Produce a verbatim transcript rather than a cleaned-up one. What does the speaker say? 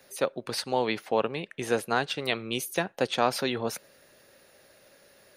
у письмовій формі із зазначенням місця та часу його складання.